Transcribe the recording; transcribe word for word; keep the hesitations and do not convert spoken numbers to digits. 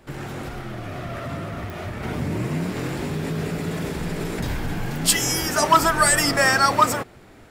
Jeez, I wasn't ready, man. I wasn't